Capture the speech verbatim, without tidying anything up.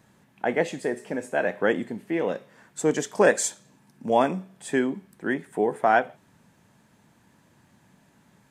I guess you'd say it's kinesthetic, right? You can feel it. So it just clicks. One, two, three, four, five.